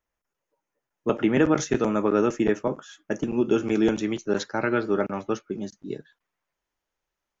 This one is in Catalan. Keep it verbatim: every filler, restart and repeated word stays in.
La primera versió del navegador Firefox ha tingut dos milions i mig de descàrregues durant els dos primers dies.